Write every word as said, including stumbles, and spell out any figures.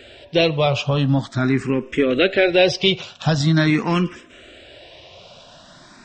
در بخش‌های مختلف را پیاده کرده است که هزینه آن